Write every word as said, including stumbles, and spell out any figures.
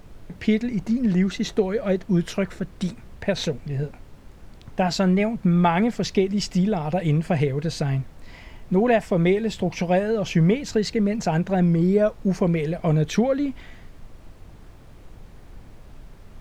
kapitel i din livshistorie og et udtryk for din personlighed. Der er så nævnt mange forskellige stilarter inden for havedesign. Nogle er formelle, strukturerede og symmetriske, mens andre er mere uformelle og naturlige.